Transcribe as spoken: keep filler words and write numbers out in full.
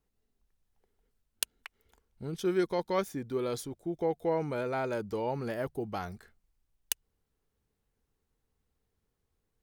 Ŋutsuvi kɔkɔ si do le suku kɔkɔ me la le dɔ wɔm le Ecobank.